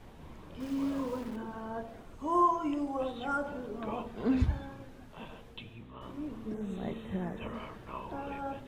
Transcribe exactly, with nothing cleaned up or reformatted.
You are not, oh, you are not alone. Demon. Oh my God. There are no limits.